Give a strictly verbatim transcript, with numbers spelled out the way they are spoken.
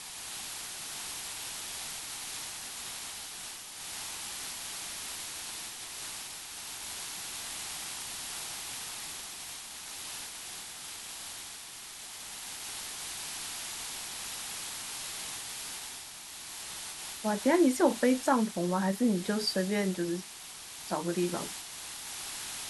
哇，等一下你是有背帐篷吗？还是你就随便就是找个地方？